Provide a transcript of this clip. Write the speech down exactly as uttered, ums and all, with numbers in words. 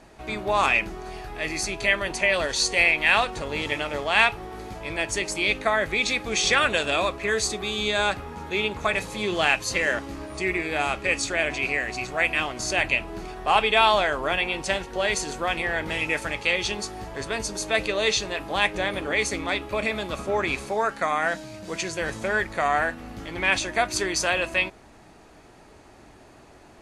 Be wide. As you see Cameron Taylor staying out to lead another lap in that sixty-eight car. Vijay Pushanda, though, appears to be uh, leading quite a few laps here due to uh, pit strategy here, as he's right now in second. Bobby Dollar running in tenth place, has run here on many different occasions. There's been some speculation that Black Diamond Racing might put him in the forty-four car, which is their third car in the Master Cup Series side of things.